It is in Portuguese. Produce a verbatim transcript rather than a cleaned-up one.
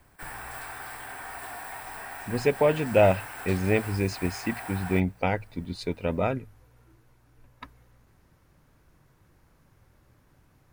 Você pode dar exemplos específicos do impacto do seu trabalho?